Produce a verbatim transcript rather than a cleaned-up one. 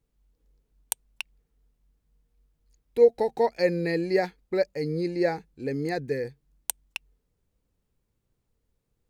To kɔkɔ enelia kple enyilia le mía de.